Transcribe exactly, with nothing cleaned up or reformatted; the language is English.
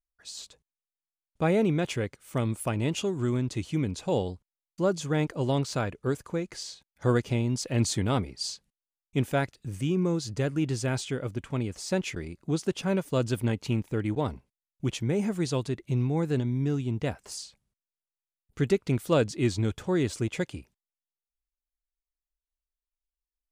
By any metric, from financial ruin to human toll, floods rank alongside earthquakes, hurricanes, and tsunamis. In fact, the most deadly disaster of the twentieth century was the China floods of nineteen thirty-one, which may have resulted in more than a million deaths. Predicting floods is notoriously tricky.